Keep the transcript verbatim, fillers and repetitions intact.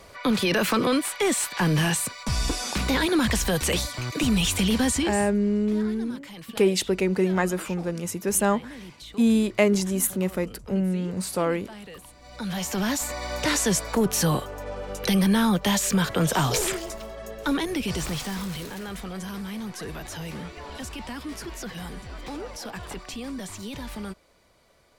Und jeder von uns ist anders. Der eine mag es würzig, die nächste lieber süß. Um, que aí expliquei um bocadinho mais a fundo da minha situação. E antes disso tinha feito um, um story. Und weißt du was? Das ist gut so. Denn genau das macht uns aus. Am Ende geht es nicht darum, den anderen von unserer Meinung zu überzeugen. Es geht darum, zuzuhören und zu akzeptieren, dass jeder von uns